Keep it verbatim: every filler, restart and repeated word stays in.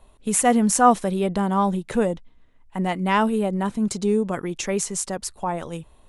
He said himself that he had done all he could, and that now he had nothing to do but retrace his steps quietly,